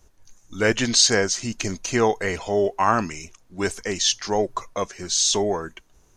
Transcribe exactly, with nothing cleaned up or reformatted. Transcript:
Legend says he can kill a whole army with a stroke of his sword.